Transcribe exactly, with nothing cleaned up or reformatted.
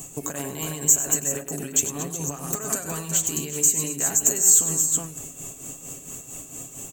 ucraineni în satele Republicii Moldova. Protagoniștii emisiunii de astăzi sunt, sunt